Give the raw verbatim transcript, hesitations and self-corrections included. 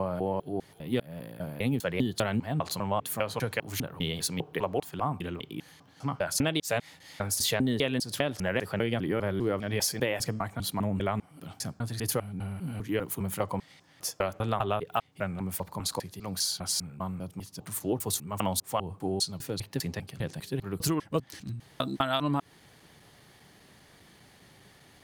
och, och ja, engelska det utan en händel som var för att försöka försöka som inte bort för land eller sen när det sen känner ni eller så tror jag när det generellt gör väl jag när det är det ska marknaden som man om land exempel det tror jag gör för mig för att komma för att alla den med folk kommer skott till långs man att mitt på får få man får någon få på sina försikter sin tänker helt enkelt tror att de här